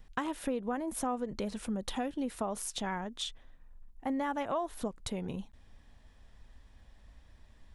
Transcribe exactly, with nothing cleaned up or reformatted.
I have freed one insolvent debtor from a totally false charge, and now they all flock to me.